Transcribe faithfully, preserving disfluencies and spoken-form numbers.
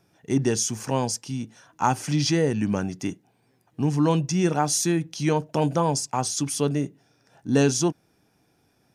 et des souffrances qui affligeaient l'humanité. Nous voulons dire à ceux qui ont tendance à soupçonner les autres